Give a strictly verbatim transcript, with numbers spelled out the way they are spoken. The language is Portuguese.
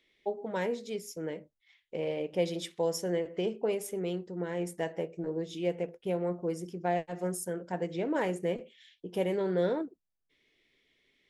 pouco mais disso, né? É, que a gente possa, né, ter conhecimento mais da tecnologia, até porque é uma coisa que vai avançando cada dia mais, né? E querendo ou não,